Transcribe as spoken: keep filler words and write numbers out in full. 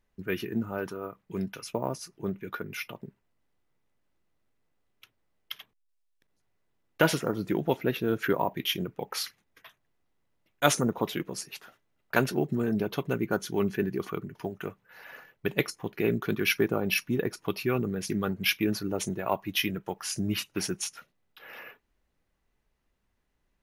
welche Inhalte und das war's und wir können starten. Das ist also die Oberfläche für R P G in a Box. Erstmal eine kurze Übersicht. Ganz oben in der Top-Navigation findet ihr folgende Punkte. Mit Export Game könnt ihr später ein Spiel exportieren, um es jemanden spielen zu lassen, der R P G in a Box nicht besitzt.